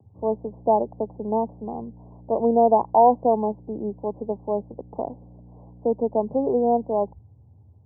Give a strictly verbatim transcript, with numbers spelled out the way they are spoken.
force of static friction maximum, but we know that also must be equal to the force of the push. So to completely answer our